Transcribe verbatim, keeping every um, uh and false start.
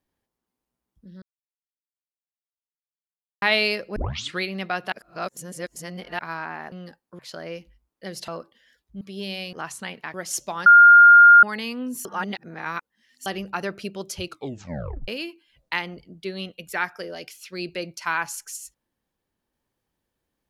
Mhm. I was reading about that businesses and uh, actually it was told being last night at response mornings on map, letting other people take over and doing exactly like three big tasks